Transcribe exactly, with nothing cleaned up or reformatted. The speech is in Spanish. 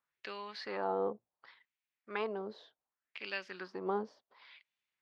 sea menos que las de los demás.